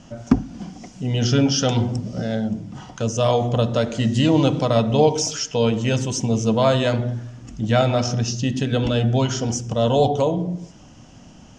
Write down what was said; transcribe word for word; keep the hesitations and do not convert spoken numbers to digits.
І між іншим казав про такий дивний парадокс, що Ісус називає Яна Хрестителем найбільшим з пророків,